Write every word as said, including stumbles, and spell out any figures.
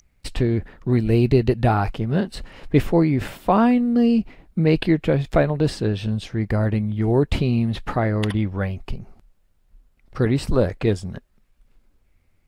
to related documents before you finally make your final decisions regarding your team's priority ranking. Pretty slick, isn't it?